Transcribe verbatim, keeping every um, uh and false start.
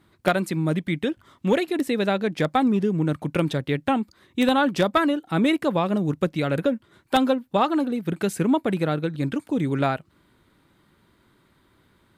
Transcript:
Currency மதிப்பீட்டில் முறைகேடு செய்வதாக ஜப்பான் மீது முன்னர் குற்றம் சாட்டிய ட்ரம்ப், இதனால் ஜப்பானில் அமெரிக்க வாகன உற்பத்தியாளர்கள் தங்கள் வாகனங்களை விற்க சிரமப்படுகிறார்கள் என்றும் கூறியுள்ளார்.